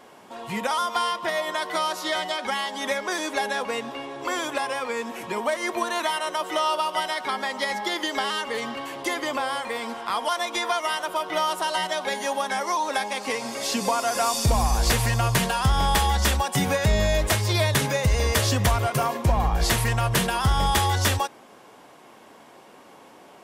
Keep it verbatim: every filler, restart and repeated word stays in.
You don't mind paying the cost, you on your grind, you then move like the wind, move like the wind. The way you put it down on the floor, I wanna come and just give you my ring, give you my ring. I wanna give a round of applause, I like the way you wanna rule like a king. She better than boss, she phenomenal, she motivates, she elevates. She better than boss, she phenomenal, she motivates.